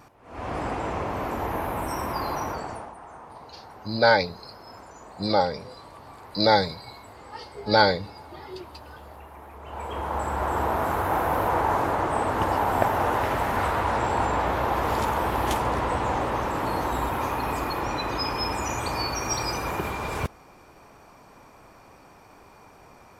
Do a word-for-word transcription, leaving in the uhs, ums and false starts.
nine, nine, nine, nine.